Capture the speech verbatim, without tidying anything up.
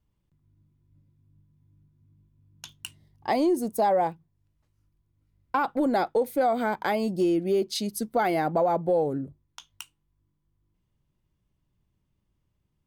Anyị zụtara akpụ na ofe ọha anyị ga-eri echi tupu anyị agbawa bọọlụ.